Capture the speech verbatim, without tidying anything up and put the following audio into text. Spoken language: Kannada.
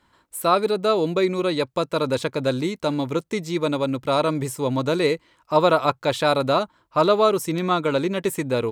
ಸಾವಿರದ ಒಂಬೈನೂರ ಎಪ್ಪತ್ತರ ದಶಕದಲ್ಲಿ ತಮ್ಮ ವೃತ್ತಿಜೀವನವನ್ನು ಪ್ರಾರಂಭಿಸುವ ಮೊದಲೇ ಅವರ ಅಕ್ಕ ಶಾರದಾ ಹಲವಾರು ಸಿನೆಮಾಗಳಲ್ಲಿ ನಟಿಸಿದ್ದರು.